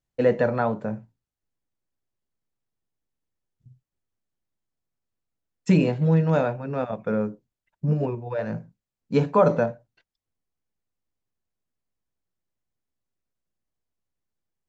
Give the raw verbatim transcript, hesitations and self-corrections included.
El Eternauta. Sí, es muy nueva, es muy nueva, pero muy buena. Y es corta.